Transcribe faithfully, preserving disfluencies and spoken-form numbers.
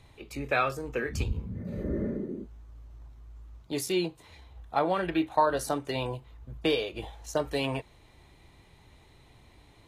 two thousand thirteen. You see, I wanted to be part of something big, something